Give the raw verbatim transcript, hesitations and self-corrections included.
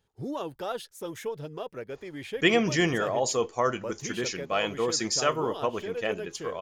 Bingham Junior also parted with tradition by endorsing several Republican candidates for office.